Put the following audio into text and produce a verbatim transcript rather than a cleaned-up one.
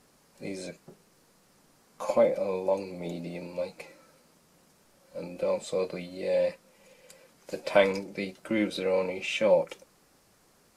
These are quite a long medium, like, and also the uh, the tang the grooves are only short,